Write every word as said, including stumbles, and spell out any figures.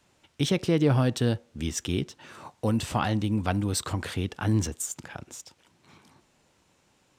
Ich erkläre dir heute, wie es geht und vor allen Dingen, wann du es konkret ansetzen kannst.